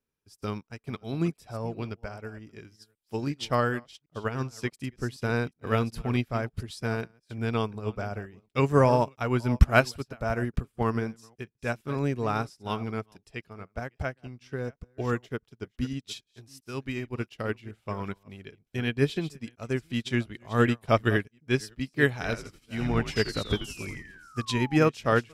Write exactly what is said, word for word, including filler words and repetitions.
system, I can only tell when the battery is fully charged, around sixty percent, around twenty-five percent, and then on low battery. Overall, I was impressed with the battery performance. It definitely lasts long enough to take on a backpacking trip or a trip to the beach and still be able to charge your phone if needed. In addition to the other features we already covered, this speaker has a few more tricks up its sleeve. The J B L Charge